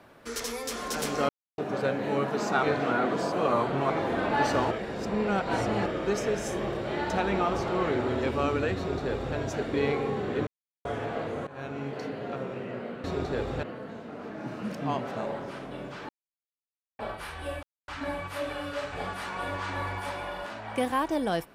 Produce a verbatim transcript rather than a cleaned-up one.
And I present more of a sound now as well, not the song. So this is telling our story really of our relationship, hence it being in and um, relationship, heartfelt. Gerade läuft